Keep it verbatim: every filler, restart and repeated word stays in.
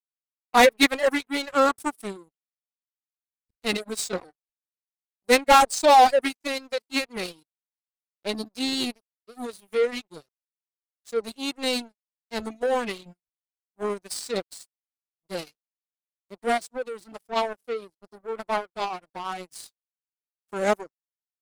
I have given every green herb for food. And it was so. Then God saw everything that he had made, and indeed it was very good. So the evening and the morning were the sixth day. The grass withers and the flower fades, but the word of our God abides forever.